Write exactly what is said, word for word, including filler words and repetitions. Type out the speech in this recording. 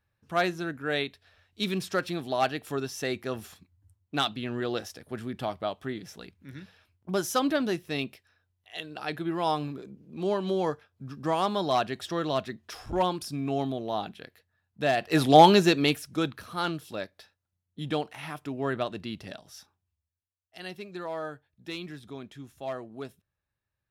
Prizes are great, even stretching of logic for the sake of not being realistic, which we talked about previously. Mm-hmm. But sometimes I think, and I could be wrong, more and more drama logic, story logic trumps normal logic. That as long as it makes good conflict, you don't have to worry about the details. And I think there are dangers going too far with